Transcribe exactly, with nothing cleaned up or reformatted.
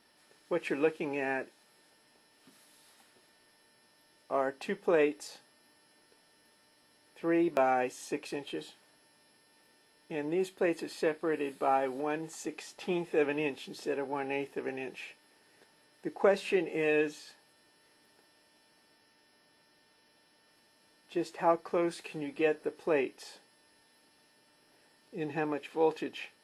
What you're looking at are two plates, three by six inches, and these plates are separated by one sixteenth of an inch instead of one eighth of an inch. The question is just how close can you get the plates and how much voltage